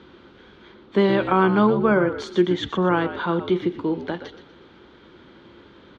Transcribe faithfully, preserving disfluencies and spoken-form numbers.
There are no words to describe how difficult that